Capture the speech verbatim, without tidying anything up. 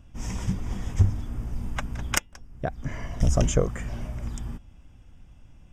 Yeah, that's on choke.